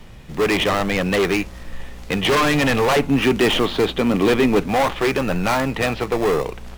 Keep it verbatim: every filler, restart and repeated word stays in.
British Army and Navy, enjoying an enlightened judicial system and living with more freedom than nine-tenths of the world.